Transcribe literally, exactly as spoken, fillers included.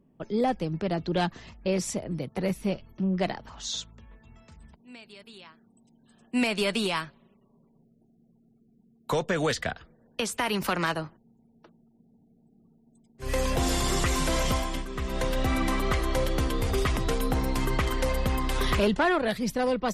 La temperatura es de trece grados. Mediodía. Mediodía. COPE Huesca. Estar informado. El paro registrado el pasado